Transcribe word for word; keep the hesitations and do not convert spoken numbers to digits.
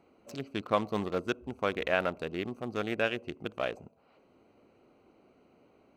Herzlich willkommen zu unserer siebten Folge Ehrenamt erleben von Solidarität mit Waisen.